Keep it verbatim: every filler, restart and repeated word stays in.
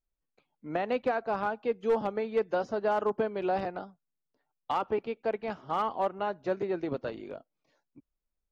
मैंने क्या कहा कि जो हमें ये दस हजार रुपए मिला है ना, आप एक एक करके हाँ और ना जल्दी जल्दी बताइएगा।